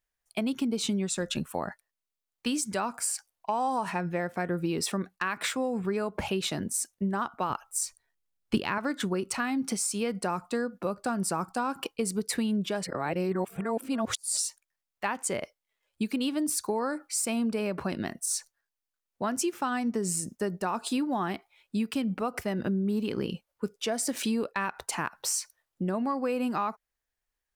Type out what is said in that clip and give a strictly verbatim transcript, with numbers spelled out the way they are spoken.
any condition you're searching for. These docs all have verified reviews from actual real patients, not bots. The average wait time to see a doctor booked on ZocDoc is between just That's it. You can even score same-day appointments. Once you find the, the doc you want, you can book them immediately with just a few app taps. No more waiting awkward.